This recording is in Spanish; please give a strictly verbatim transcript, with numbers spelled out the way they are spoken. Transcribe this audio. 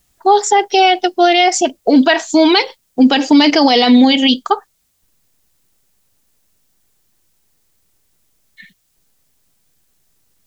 Cosa que te podría decir, un perfume, un perfume que huela muy rico.